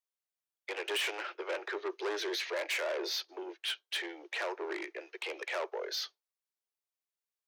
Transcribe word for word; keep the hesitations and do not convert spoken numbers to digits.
In addition, the Vancouver Blazers franchise moved to Calgary and became the Cowboys.